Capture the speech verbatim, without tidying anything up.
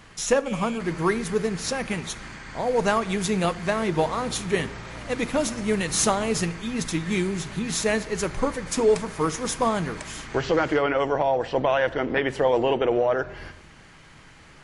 seven hundred degrees within seconds, all without using up valuable oxygen. And because of the unit's size and ease to use, he says it's a perfect tool for first responders. We're still going to have to go into overhaul. We're still probably have to maybe throw a little bit of water.